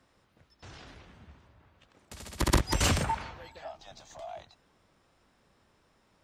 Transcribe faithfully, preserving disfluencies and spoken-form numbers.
Identified.